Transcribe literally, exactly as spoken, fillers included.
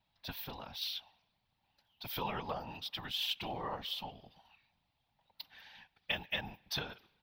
to fill us, to fill our lungs, to restore our soul, and, and to